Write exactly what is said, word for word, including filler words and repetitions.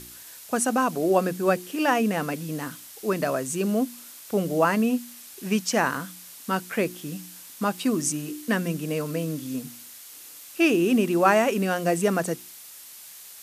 kwa sababu wamepewa kila aina ya majina: wenda wazimu, punguani, vichaa, makreki, mafyuzi na mengineyo mengi. Hii ni riwaya inayoangazia matatizo